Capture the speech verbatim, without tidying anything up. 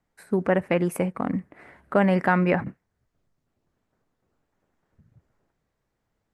súper felices con, con el cambio.